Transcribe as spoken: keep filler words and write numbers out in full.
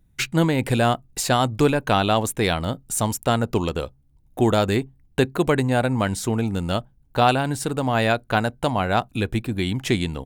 ഉഷ്ണമേഖലാ ശാദ്വല കാലാവസ്ഥയാണ് സംസ്ഥാനത്തുള്ളത്, കൂടാതെ തെക്കുപടിഞ്ഞാറൻ മൺസൂണിൽ നിന്ന് കാലാനുസൃതമായ കനത്ത മഴ ലഭിക്കുകയും ചെയ്യുന്നു.